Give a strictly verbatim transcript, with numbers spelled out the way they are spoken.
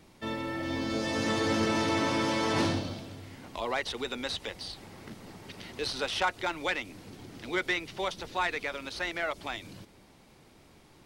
All right, so we're the misfits. This is a shotgun wedding, and we're being forced to fly together in the same airplane.